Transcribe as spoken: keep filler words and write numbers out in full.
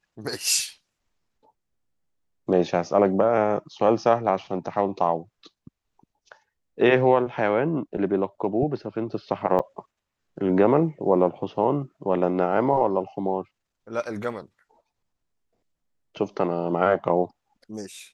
ماشي. ماشي، هسألك بقى سؤال سهل عشان تحاول تعوض. ايه هو الحيوان اللي بيلقبوه بسفينة الصحراء؟ الجمل ولا الحصان ولا النعامة ولا الحمار؟ لا، الجمل. شفت انا معاك اهو. ماشي.